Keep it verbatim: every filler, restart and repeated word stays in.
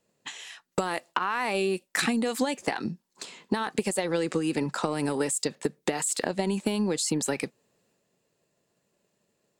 but I kind of like them. Not because I really believe in calling a list of the best of anything, which seems like a